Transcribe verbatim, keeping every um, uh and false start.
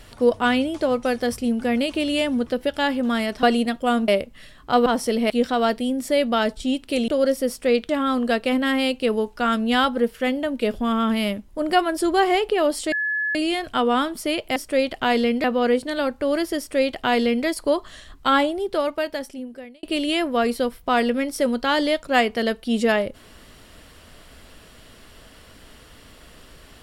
को आईनी तौर पर तस्लीम करने के लिए मुत्तफ़िक़ा हिमायत वाली अक़वाम है। अब हासिल है कि ख़वातीन से बातचीत के लिए टोरेस स्ट्रेट, जहाँ उनका कहना है कि वो कामयाब रेफरेंडम के ख्वाह हैं। उनका मंसूबा है कि ऑस्ट्रेलियन अवाम से स्ट्रेट आइलैंड, एबोरिजिनल और टोरेस स्ट्रेट आइलैंडर्स को आईनी तौर पर तस्लीम करने के लिए वॉइस ऑफ पार्लियामेंट से मुतालिक राय तलब की जाए।